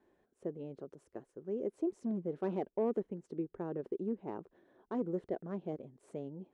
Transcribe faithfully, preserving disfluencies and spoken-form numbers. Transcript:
said the angel disgustedly. "It seems to me that if I had all the things to be proud of that you have, I'd lift up my head and sing."